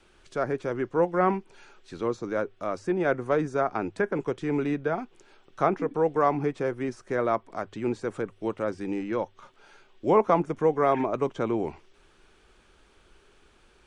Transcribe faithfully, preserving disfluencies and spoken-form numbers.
H I V program. She's also the uh, senior advisor and technical team leader, country program H I V Scale Up at UNICEF headquarters in New York. Welcome to the program, uh, Doctor Luo.